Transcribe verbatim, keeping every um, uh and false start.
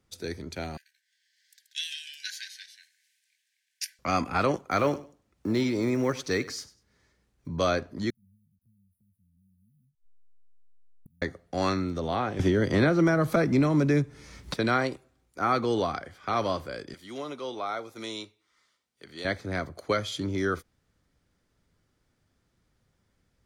steak in town. Um, I don't, I don't need any more steaks, but you like on the live here. And as a matter of fact, you know what I'm gonna do tonight? I'll go live. How about that? If you want to go live with me, if you actually have a question here.